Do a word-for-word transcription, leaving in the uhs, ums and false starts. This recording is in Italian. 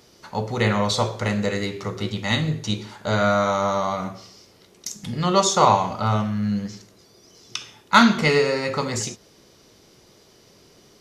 oppure non lo so, prendere dei provvedimenti, uh, non lo so, um, anche come si